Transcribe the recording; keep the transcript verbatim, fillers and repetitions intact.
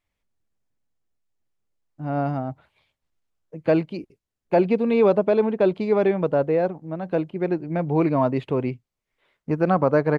हाँ हाँ। कल की, कल की तूने ये बता, पहले मुझे कल की के बारे में बता दे यार, मैं ना कल की पहले मैं भूल गया हूँ आधी स्टोरी। इतना पता है